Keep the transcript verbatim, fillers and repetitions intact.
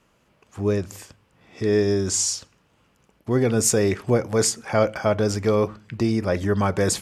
with his, we're gonna say, what what's how how does it go? D, like, you're my best